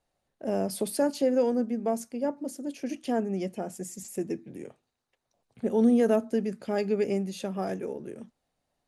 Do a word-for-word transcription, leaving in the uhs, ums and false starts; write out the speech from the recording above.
Ee, sosyal çevre ona bir baskı yapmasa da çocuk kendini yetersiz hissedebiliyor. Ve onun yarattığı bir kaygı ve endişe hali oluyor.